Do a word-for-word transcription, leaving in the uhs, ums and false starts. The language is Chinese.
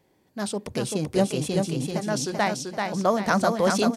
那时候不给现，不用给现金，你看那时代，我们龙永糖厂多先